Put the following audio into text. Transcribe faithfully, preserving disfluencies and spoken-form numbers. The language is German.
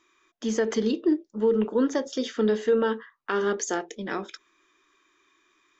Die Satelliten wurden grundsätzlich von der Firma Arabsat in Auftrag gegeben.